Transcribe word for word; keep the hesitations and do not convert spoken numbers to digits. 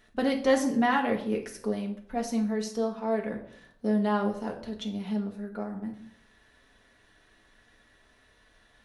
But it doesn't matter, he exclaimed, pressing her still harder, though now without touching a hem of her garment.